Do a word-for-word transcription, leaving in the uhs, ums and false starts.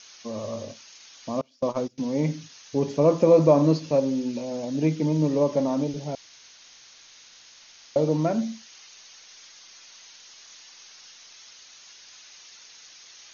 معرفش الصراحة اسمه ايه. واتفرجت برضه على النسخة الأمريكي منه اللي هو كان عاملها ايرون مان.